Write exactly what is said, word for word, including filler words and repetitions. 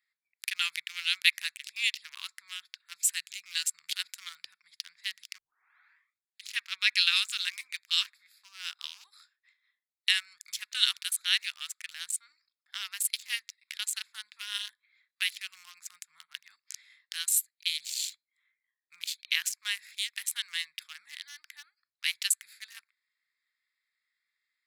Genau wie du, ne? Wecker hat geklingelt, ich habe ausgemacht, habe es halt liegen lassen im Schlafzimmer und habe mich dann fertig gemacht. Ich habe aber genauso lange gebraucht wie vorher auch. Ähm, ich habe dann auch das Radio ausgelassen. Aber was ich halt krasser fand war, weil ich höre morgens sonst immer Radio, dass ich mich erstmal viel besser an meine Träume erinnern kann, weil ich das Gefühl habe,